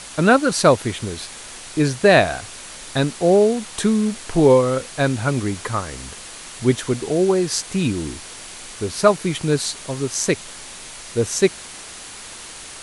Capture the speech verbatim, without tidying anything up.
Another selfishness is there, an all too poor and hungry kind, which would always steal, the selfishness of the sick, the sick